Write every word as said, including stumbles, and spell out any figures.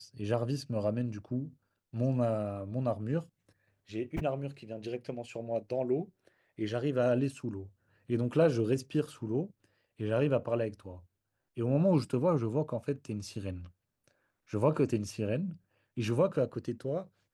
Et Jarvis me ramène du coup mon, euh, mon armure. J'ai une armure qui vient directement sur moi dans l'eau et j'arrive à aller sous l'eau. Et donc là, je respire sous l'eau et j'arrive à parler avec toi. Et au moment où je te vois, je vois qu'en fait, tu es une sirène. Je vois que tu es une sirène et je vois qu'à côté de toi,